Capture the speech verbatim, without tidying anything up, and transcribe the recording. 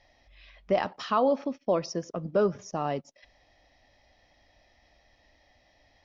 There are powerful forces on both sides.